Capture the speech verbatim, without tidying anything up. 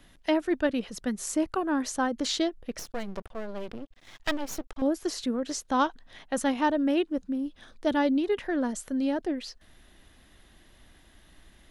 "Everybody has been sick on our side the ship," explained the poor lady, "and I suppose the stewardess thought, as I had a maid with me, that I needed her less than the others."